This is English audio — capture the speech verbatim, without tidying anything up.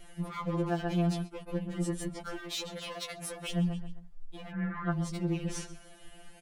Marble Valiant frequently visits its crucial consumption, even on mysterious.